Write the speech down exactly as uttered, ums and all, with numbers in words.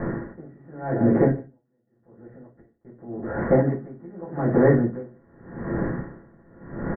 right, I can disposition of people. And the beginning of my journey,